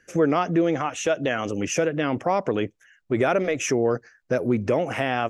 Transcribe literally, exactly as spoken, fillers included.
If we're not doing hot shutdowns and we shut it down properly, we got to make sure that we don't have